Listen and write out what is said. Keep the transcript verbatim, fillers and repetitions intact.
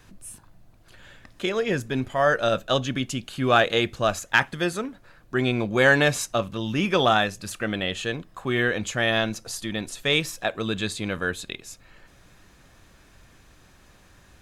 Kaylee has been part of L G B T Q I A plus activism, bringing awareness of the legalized discrimination queer and trans students face at religious universities.